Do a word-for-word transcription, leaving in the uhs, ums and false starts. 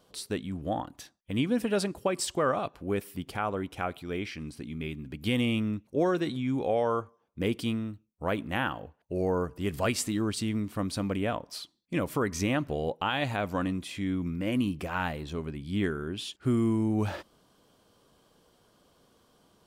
that you want. And even if it doesn't quite square up with the calorie calculations that you made in the beginning, or that you are making right now, or the advice that you're receiving from somebody else. You know, for example, I have run into many guys over the years who